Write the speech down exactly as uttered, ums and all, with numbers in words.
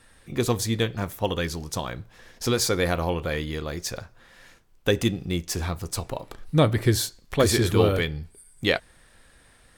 Because obviously you don't have holidays all the time. So let's say they had a holiday a year later. They didn't need to have the top up. No, because places it had all were... been... Yeah.